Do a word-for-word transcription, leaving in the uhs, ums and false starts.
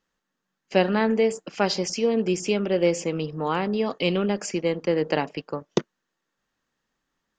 Fernández falleció en diciembre de ese mismo año en un accidente de tráfico.